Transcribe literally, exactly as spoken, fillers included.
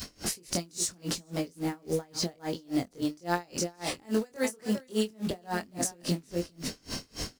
fifteen to twenty kilometres an hour later in the day. And the weather is looking even better next weekend. weekend.